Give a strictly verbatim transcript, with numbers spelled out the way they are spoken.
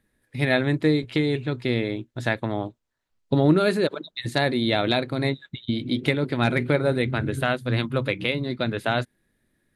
Generalmente, ¿qué es lo que, o sea, como, como uno a veces se pone a pensar y a hablar con ellos, y, y qué es lo que más recuerdas de cuando estabas, por ejemplo, pequeño y cuando estabas...